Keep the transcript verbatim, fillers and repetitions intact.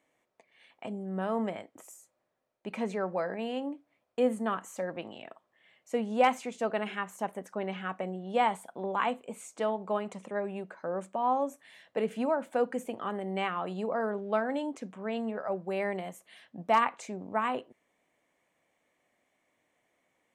and moments because you're worrying is not serving you. So yes, you're still going to have stuff that's going to happen. Yes, life is still going to throw you curveballs, but if you are focusing on the now, you are learning to bring your awareness back to right